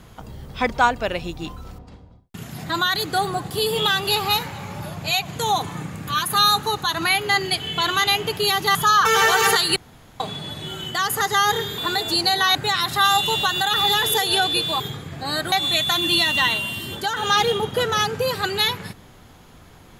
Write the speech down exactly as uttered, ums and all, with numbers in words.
हड़ताल पर रहेगी। हमारी दो मुख्य ही मांगे हैं, एक तो आशाओं को परमानेंट परमानेंट किया जाता और सहयोग दस हजार हमें जीने लायक पे आशाओं को पंद्रह हजार सहयोगी को वेतन दिया जाए। जो हमारी मुख्य मांग थी हमने